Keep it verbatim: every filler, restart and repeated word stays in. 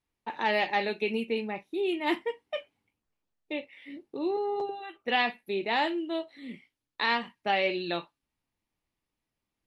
a, a lo que ni te imaginas. Uh, transpirando hasta en los